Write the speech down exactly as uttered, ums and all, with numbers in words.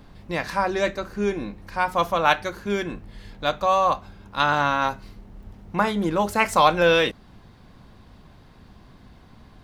เนี่ยค่าเลือดก็ขึ้นค่าฟอสฟอรัสก็ขึ้นแล้วก็อ่าไม่มีโรคแทรกซ้อนเลย